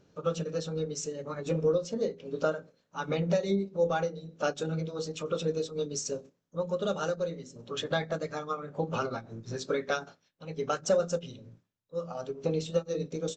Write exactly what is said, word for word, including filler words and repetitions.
ছোট ছেলেদের সঙ্গে মিশে, এবং একজন বড় ছেলে কিন্তু তার মেন্টালি ও বাড়েনি, তার জন্য কিন্তু সে ছোট ছেলেদের সঙ্গে মিশছে এবং কতটা ভালো করে মিশে। তো সেটা একটা দেখা আমার মানে খুব ভালো লাগে, বিশেষ করে একটা মানে কি বাচ্চা বাচ্চা ফিল্ম। তো তুমি তো নিশ্চয়ই জানতে ঋত্বিক রোশন